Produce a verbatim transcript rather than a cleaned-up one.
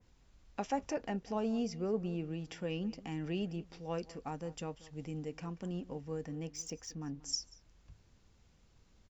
affected employees will be retrained and redeployed to other jobs within the company over the next six months